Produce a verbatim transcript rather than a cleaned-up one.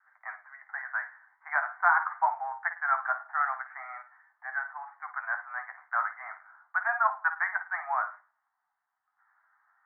in three plays. Like, he got a sack, fumble, picked it up, got a turnover chain, did his whole stupidness, and then gets out of the game. But then the, the biggest thing was,